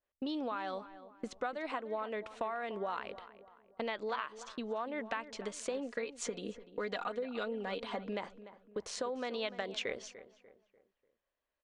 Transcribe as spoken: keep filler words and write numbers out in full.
Meanwhile, his brother had wandered far and wide, and at last he wandered back to the same great city where the other young knight had met with so many adventures.